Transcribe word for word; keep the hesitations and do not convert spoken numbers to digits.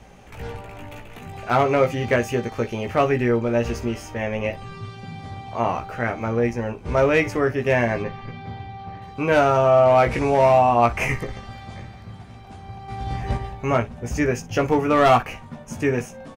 I don't know if you guys hear the clicking. You probably do, but that's just me spamming it. Aw, oh, crap. My legs are... My legs work again. No, I can walk. Come on, let's do this. Jump over the rock. Let's do this.